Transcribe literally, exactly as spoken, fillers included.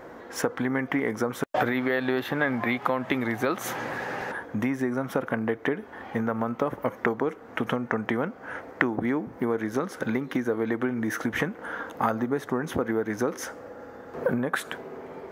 supplementary exams, revaluation and recounting results. These exams are conducted in the month of October two thousand twenty-one. To view your results, link is available in description. All the best students for your results. Next,